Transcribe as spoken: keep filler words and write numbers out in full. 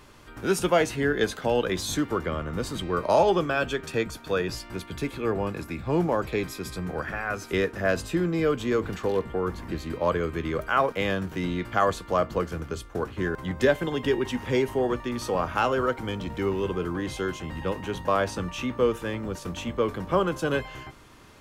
This device here is called a Super Gun, and this is where all the magic takes place. This particular one is the home arcade system, or has. It has two Neo Geo controller ports. It gives you audio, video out, and the power supply plugs into this port here. You definitely get what you pay for with these, so I highly recommend you do a little bit of research and you don't just buy some cheapo thing with some cheapo components in it.